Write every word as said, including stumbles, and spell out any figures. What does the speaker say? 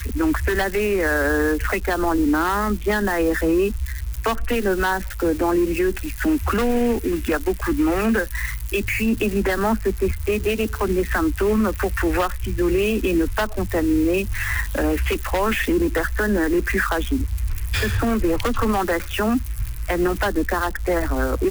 Donc se laver euh, fréquemment les mains, bien aérer, porter le masque dans les lieux qui sont clos, où il y a beaucoup de monde, et puis évidemment se tester dès les premiers symptômes pour pouvoir s'isoler et ne pas contaminer euh, ses proches et les personnes les plus fragiles. Ce sont des recommandations, elles n'ont pas de caractère euh,